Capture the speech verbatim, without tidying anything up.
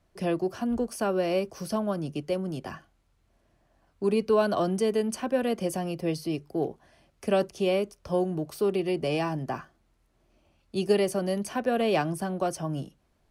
결국 한국 사회의 구성원이기 때문이다. 우리 또한 언제든 차별의 대상이 될 수 있고 그렇기에 더욱 목소리를 내야 한다. 이 글에서는 차별의 양상과 정의,